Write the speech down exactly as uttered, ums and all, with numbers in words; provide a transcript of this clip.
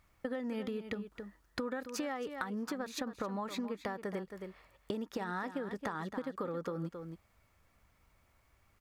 നേടിയിട്ടും തുടർച്ചയായി അഞ്ചു വർഷം പ്രൊമോഷൻ കിട്ടാത്തതിൽ എനിക്ക് ആകെ ഒരു താല്പര്യക്കുറവ് തോന്നി.